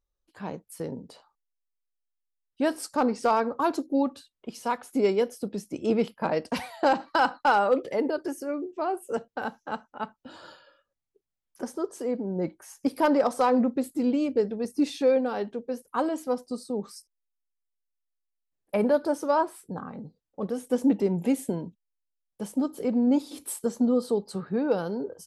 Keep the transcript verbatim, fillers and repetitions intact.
sind. Jetzt kann ich sagen, also gut, ich sag's dir jetzt, du bist die Ewigkeit. Und ändert es irgendwas? Das nutzt eben nichts. Ich kann dir auch sagen, du bist die Liebe, du bist die Schönheit, du bist alles, was du suchst. Ändert das was? Nein. Und das ist das mit dem Wissen. Das nutzt eben nichts, das nur so zu hören,